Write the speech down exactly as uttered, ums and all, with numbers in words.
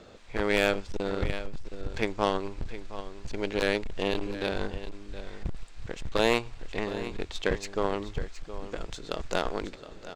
Here we have the we have the ping pong ping pong Sigma drag, and uh, and uh, press play, and it starts going, starts going, bounces off that one.